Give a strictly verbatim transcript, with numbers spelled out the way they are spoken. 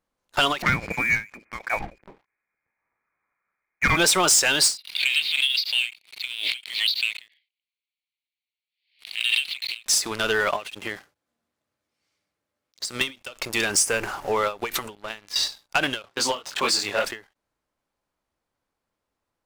Kind of like you mess around with Samus. Let's do another option here. So maybe Duck can do that instead, or uh, wait for him to land. I don't know. There's a lot of choices you have here.